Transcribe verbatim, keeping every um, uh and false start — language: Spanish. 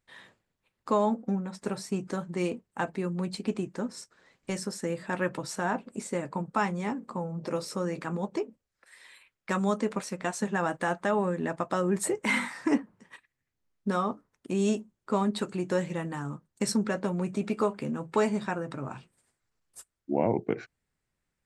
con unos trocitos de apio muy chiquititos. Eso se deja reposar y se acompaña con un trozo de camote. Camote, por si acaso, es la batata o la papa dulce, ¿no? Y con choclito desgranado. Es un plato muy típico que no puedes dejar de probar. Wow, perfecto.